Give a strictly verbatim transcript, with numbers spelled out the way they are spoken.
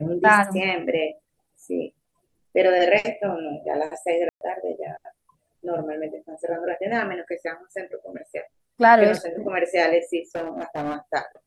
en claro. diciembre, sí. Pero de resto, no, ya a las seis de la tarde ya normalmente están cerrando las tiendas, a menos que sea un centro comercial. Claro. Pero los centros comerciales sí son hasta más tarde.